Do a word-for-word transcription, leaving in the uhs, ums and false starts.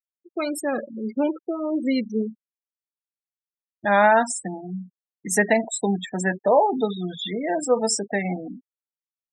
sequência, junto com o vídeo. Ah, sim. E você tem costume de fazer todos os dias ou você tem